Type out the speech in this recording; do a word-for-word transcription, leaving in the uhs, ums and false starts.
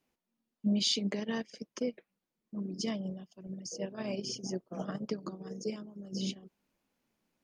Imishinga yari afite mu bijyanye na farumasi yabaye ayishyize ku ruhande ngo abanze yamamaze ijambo